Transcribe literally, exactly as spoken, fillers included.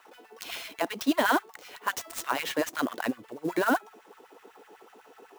Ja, Bettina hat zwei Schwestern und einen Bruder.